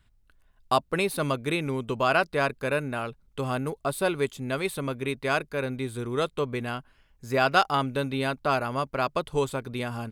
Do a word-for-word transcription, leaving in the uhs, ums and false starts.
ਆਪਣੀ ਸਮੱਗਰੀ ਨੂੰ ਦੁਬਾਰਾ ਤਿਆਰ ਕਰਨ ਨਾਲ ਤੁਹਾਨੂੰ ਅਸਲ ਵਿੱਚ ਨਵੀਂ ਸਮੱਗਰੀ ਤਿਆਰ ਕਰਨ ਦੀ ਜ਼ਰੂਰਤ ਤੋਂ ਬਿਨਾਂ ਜ਼ਿਆਦਾ ਆਮਦਨ ਦੀਆਂ ਧਾਰਾਵਾਂ ਪ੍ਰਾਪਤ ਹੋ ਸਕਦੀਆਂ ਹਨ।